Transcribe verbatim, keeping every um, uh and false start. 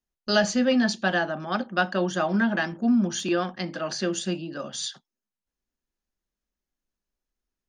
La seva inesperada mort va causar una gran commoció entre els seus seguidors.